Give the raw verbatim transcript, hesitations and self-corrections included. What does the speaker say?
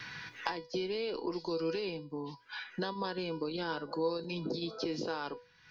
agere urwo rurembo n'amarembo yarwo n'inkike zarwo